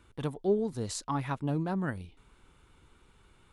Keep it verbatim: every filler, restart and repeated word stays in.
but of all this I have no memory.